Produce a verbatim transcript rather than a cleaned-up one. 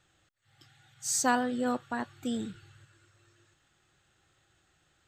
Salyopati.